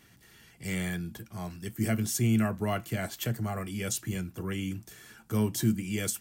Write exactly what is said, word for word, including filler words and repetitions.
And um, if you haven't seen our broadcast, check them out on E S P N three. Go to the E S